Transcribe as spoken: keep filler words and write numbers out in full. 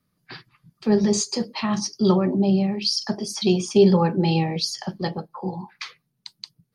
For list of past Lord Mayors of the City see Lord Mayors of Liverpool.